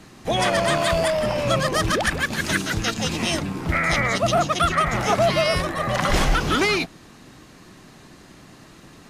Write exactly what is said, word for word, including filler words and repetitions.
Leap!